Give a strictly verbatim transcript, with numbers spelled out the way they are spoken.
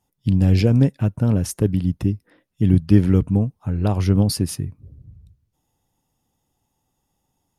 Il n'a jamais atteint la stabilité et le développement a largement cessé.